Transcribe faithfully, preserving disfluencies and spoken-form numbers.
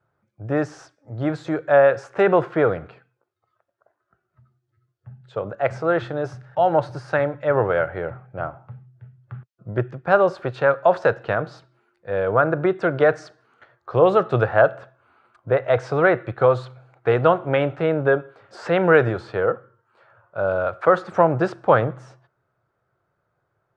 this gives you a stable feeling. So the acceleration is almost the same everywhere here now. With the pedals which have offset cams, uh, when the beater gets closer to the head, they accelerate because they don't maintain the same radius here. Uh, first, from this point,